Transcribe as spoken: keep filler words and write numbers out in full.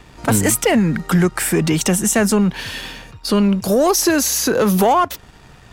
Was hm. ist denn Glück für dich? Das ist ja so ein, so ein großes Wort.